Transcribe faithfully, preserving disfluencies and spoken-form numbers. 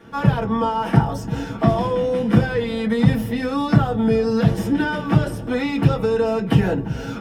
Out of my house. Oh baby, if you love me, let's never speak of it again.